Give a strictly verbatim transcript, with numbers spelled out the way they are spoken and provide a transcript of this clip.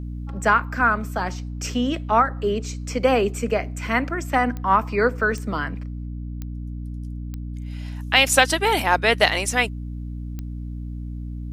dot com slash T R H today to get ten percent off your first month. I have such a bad habit that anytime I